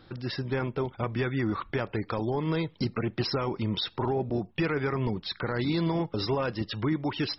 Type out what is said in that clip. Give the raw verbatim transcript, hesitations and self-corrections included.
дысідэнтаў, аб'явіў іх пятай калоннай і прыпісаў ім спробу перавярнуць краіну, зладзіць выбухі,